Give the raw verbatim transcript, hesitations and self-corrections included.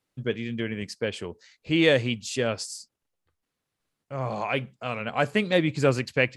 but he didn't do anything special. Here, he just, oh, I, I don't know. I think maybe because I was expecting